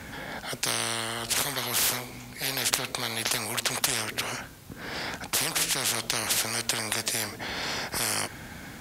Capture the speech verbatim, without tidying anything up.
одоо зохион байгуулсан энэ ажлууд маань нэлээд үр дүнтэй явж байгаа. Тийм учраас одоо бас өнөөдөр ингээд ийм